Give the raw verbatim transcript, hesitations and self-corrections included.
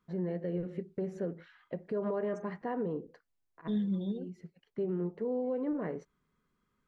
né? Daí eu fico pensando, é porque eu moro em apartamento. Aí Uhum. você vê que tem muito animais.